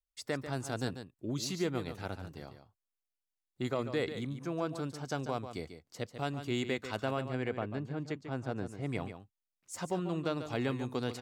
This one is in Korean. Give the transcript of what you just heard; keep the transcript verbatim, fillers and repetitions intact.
시댐 판사는 오십여 명에 달았는데요. 이 가운데 임종원 전 차장과 함께 재판 개입에 가담한 혐의를 받는 현직 판사는 세 명, 사법농단 관련 문건을